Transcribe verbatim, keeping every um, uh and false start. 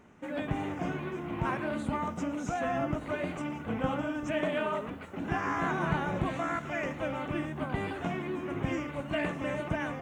I just want to celebrate another day of life. Put my faith in the people, the people let me down.